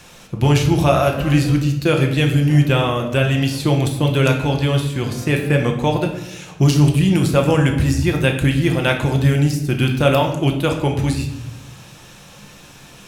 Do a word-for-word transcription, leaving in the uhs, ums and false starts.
Bonjour à tous les auditeurs et bienvenue dans, dans l'émission Au son de l'accordéon sur C F M Cordes. Aujourd'hui, nous avons le plaisir d'accueillir un accordéoniste de talent, auteur-compositeur.